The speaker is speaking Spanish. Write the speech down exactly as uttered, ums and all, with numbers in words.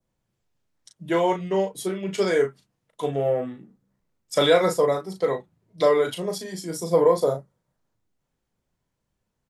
Yo no soy mucho de como salir a restaurantes, pero la lechona sí, sí está sabrosa.